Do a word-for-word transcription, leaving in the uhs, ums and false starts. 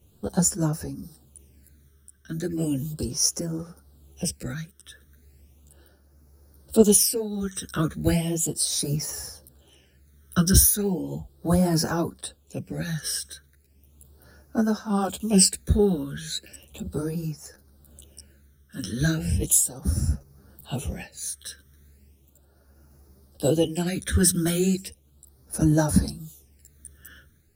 as loving, and the moon be still as bright. For the sword outwears its sheath, and the soul wears out the breast, and the heart must pause to breathe, and love itself have rest. Though the night was made for loving,